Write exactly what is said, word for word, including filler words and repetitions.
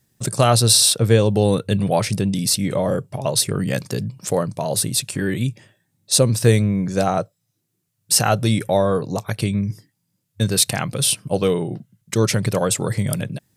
The classes available in Washington, D C are policy-oriented, foreign policy, security, something that sadly are lacking in this campus, although Georgetown Qatar is working on it now.